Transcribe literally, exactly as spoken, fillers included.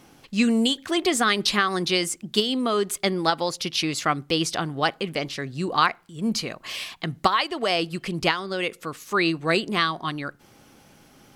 Uniquely designed challenges, game modes, and levels to choose from based on what adventure you are into. And by the way, you can download it for free right now on your